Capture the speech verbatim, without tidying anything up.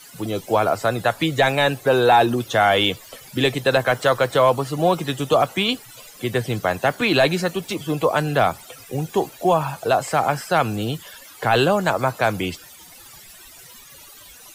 punya kuah laksa ni. Tapi jangan terlalu cair. Bila kita dah kacau-kacau apa semua, kita tutup api, kita simpan. Tapi lagi satu tips untuk anda. Untuk kuah laksa asam ni, kalau nak makan base